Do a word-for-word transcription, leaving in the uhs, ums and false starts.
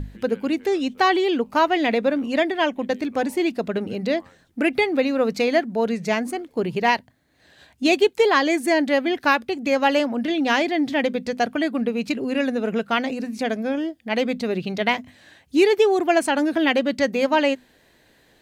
இருப்பது குறித்து இத்தாலியில் லுக்காவில் நடைபெறும் இரண்டு நாள் கூட்டத்தில் பரிசீலிக்கப்படும் என்று பிரிட்டன் வெளியுறவு செயலர் போரிஸ் ஜான்சன் கூறுகிறார். எகிப்தில் அலெக்சாண்ட்ரியாவில் காப்டிக் தேவாலயம் ஒன்றில் ஞாயிறன்று நடைபெற்ற தற்கொலை குண்டுவீச்சில் உயிரிழந்தவர்களுக்கான இறுதிச் சடங்குகள் நடைபெற்று வருகின்றன. இறுதி ஊர்வல சடங்குகள் நடைபெற்ற தேவாலய